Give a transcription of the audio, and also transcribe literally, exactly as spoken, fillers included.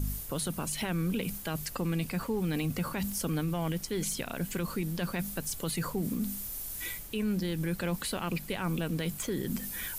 på så pass hemligt att kommunikationen inte skett som den vanligtvis gör för att skydda skeppets position. Indyr brukar också alltid anlända i tid